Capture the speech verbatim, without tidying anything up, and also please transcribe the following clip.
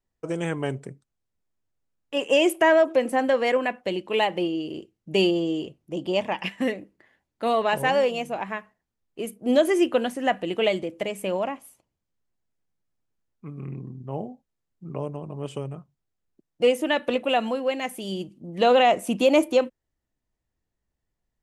¿Qué tienes en mente? He, he estado pensando ver una película de, de, de guerra, como basado en Oh, eso, ajá. Es- no sé si conoces la película, el de trece horas. mm, no, no, no, no me suena. Es una película muy buena si logra, si tienes tiempo.